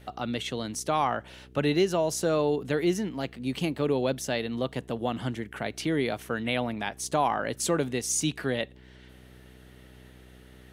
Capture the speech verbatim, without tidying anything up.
a Michelin star, but it is also, there isn't like, you can't go to a website and look at the one hundred criteria for nailing that star. It's sort of this secret